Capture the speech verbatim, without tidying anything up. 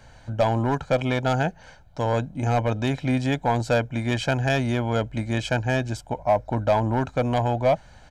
Download कर लेना है। तो यहाँ पर देख लीजिए कौन सा एप्लीकेशन है, ये वो एप्लीकेशन है जिसको आपको डाउनलोड करना होगा।